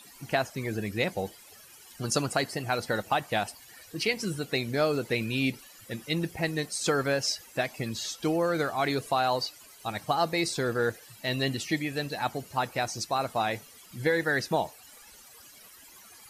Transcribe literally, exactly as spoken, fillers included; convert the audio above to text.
podcasting as an example, when someone types in how to start a podcast, the chances that they know that they need an independent service that can store their audio files on a cloud-based server and then distribute them to Apple Podcasts and Spotify, very, very small.